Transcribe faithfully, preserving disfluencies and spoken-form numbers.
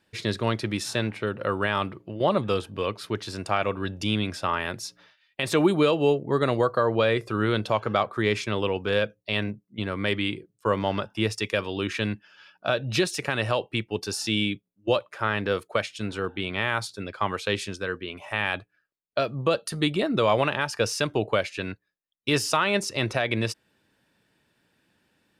is going to be centered around one of those books, which is entitled Redeeming Science. And so we will, we'll, we're going to work our way through and talk about creation a little bit and, you know, maybe for a moment, theistic evolution, uh, just to kind of help people to see what kind of questions are being asked and the conversations that are being had. Uh, but to begin, though, I want to ask a simple question. Is science antagonistic?